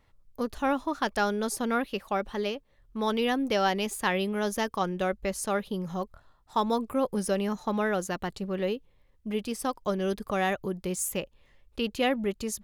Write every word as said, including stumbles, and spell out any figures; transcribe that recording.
ওঠৰ শ সাতাৱন্ন চনৰ শেষৰ ফালে মণিৰাম দেৱানে ছাৰিং ৰজা কন্দৰ্পেশ্বৰ সিংহক সমগ্ৰ উজনি অসমৰ ৰজা পাতিবলৈ ব্ৰিটিছক অনুৰোধ কৰাৰ উদ্দেশ্যে তেতিয়াৰ ব্ৰিটিছ